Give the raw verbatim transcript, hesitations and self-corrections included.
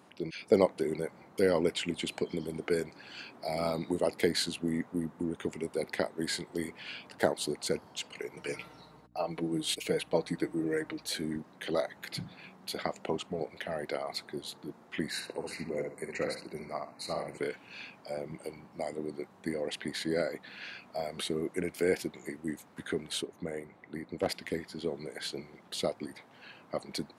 They're not doing it. They are literally just putting them in the bin. Um, we've had cases, we, we, we recovered a dead cat recently. The council had said, just put it in the bin. Amber was the first body that we were able to collect to have post-mortem carried out, because the police obviously weren't interested in that side of it, um, and neither were the, the R S P C A. Um, so inadvertently we've become the sort of main lead investigators on this, and sadly having to